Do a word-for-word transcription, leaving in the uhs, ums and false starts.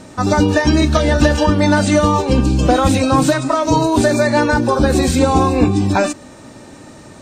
Acá el técnico y el de fulminación, pero si no se produce se gana por decisión.